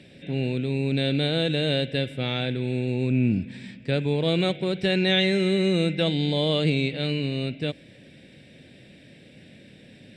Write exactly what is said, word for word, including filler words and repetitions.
تقولون ما لا تفعلون كبر مقتا عند الله أن